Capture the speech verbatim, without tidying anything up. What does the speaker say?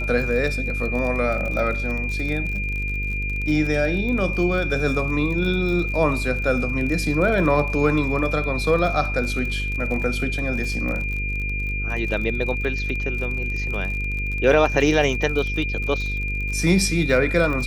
tres D S, que fue como la, la versión siguiente. Y de ahí no tuve, desde el dos mil once hasta el dos mil diecinueve, no tuve ninguna otra consola hasta el Switch. Me compré el Switch en el diecinueve. Ah, yo también me compré el Switch en el dos mil diecinueve. Y ahora va a salir la Nintendo Switch dos. Sí, sí, ya vi que la anunció